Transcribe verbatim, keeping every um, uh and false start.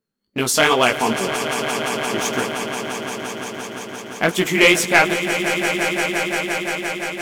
No sign of life on board. You're stripped. After two days, the captain